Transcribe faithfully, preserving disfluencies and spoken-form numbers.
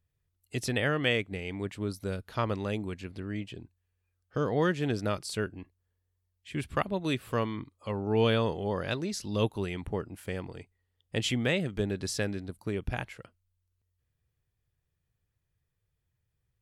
It's an Aramaic name, which was the common language of the region. Her origin is not certain. She was probably from a royal or at least locally important family, and she may have been a descendant of Cleopatra.